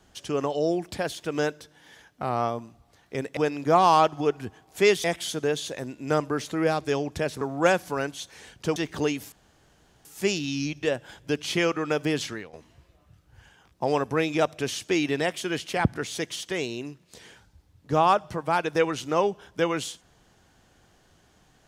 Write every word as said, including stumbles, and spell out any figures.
to an Old Testament, um, and when God would fish Exodus and Numbers throughout the Old Testament, a reference to basically feed the children of Israel. I want to bring you up to speed. In Exodus chapter sixteen, God provided, there was no, there was